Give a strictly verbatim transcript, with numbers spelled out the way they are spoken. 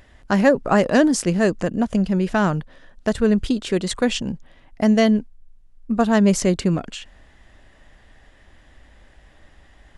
I hope, I earnestly hope, that nothing can be found that will impeach your discretion, and then... but I may say too much.